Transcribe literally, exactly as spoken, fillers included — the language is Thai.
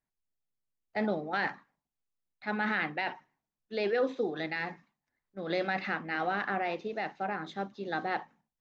แต่หนูอ่ะทำอาหารแบบเลเวลสูงเลยนะหนูเลยมาถามนะว่าอะไรที่แบบฝรั่งชอบกินแล้วแบบ